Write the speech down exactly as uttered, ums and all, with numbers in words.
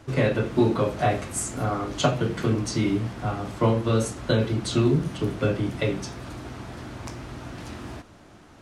Look at the book of Acts, uh, chapter twenty, uh, from verse thirty-two to thirty-eight.